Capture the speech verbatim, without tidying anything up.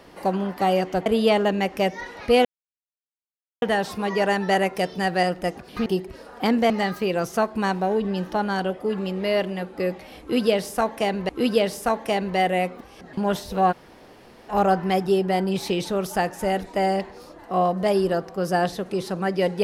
a munkáját, a jellemeket, példás magyar embereket neveltek, akik emberben fér a szakmába, úgy, mint tanárok, úgy, mint mérnökök, ügyes, szakember, ügyes szakemberek. Most van Arad megyében is, és országszerte a beiratkozások és a magyar